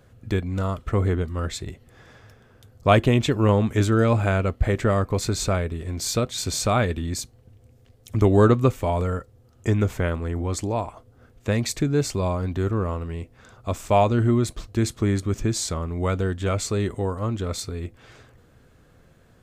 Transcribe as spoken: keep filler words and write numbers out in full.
did not prohibit mercy. Like ancient Rome, Israel had a patriarchal society. In such societies, the word of the father in the family was law. Thanks to this law in Deuteronomy, a father who was displeased with his son, whether justly or unjustly,